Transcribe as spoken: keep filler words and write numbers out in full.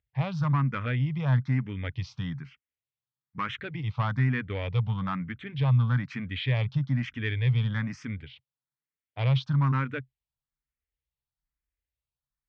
her zaman daha iyi bir erkeği bulmak isteğidir. Başka bir ifadeyle doğada bulunan bütün canlılar için dişi erkek ilişkilerine verilen isimdir. Araştırmalarda